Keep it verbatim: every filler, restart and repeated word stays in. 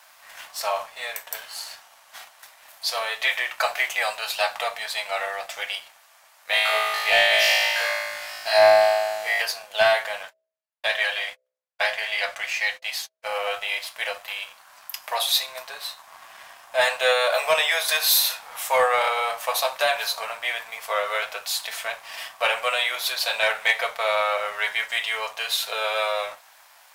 So here it is. So I did it completely on this laptop using Aurora three D Maker, and it doesn't lag, and I really, I really appreciate this, uh, the speed of the processing in this. And uh, I'm gonna use this for uh, for some time. This is gonna be with me forever. That's different. But I'm gonna use this, and I would make up a review video of this. Uh,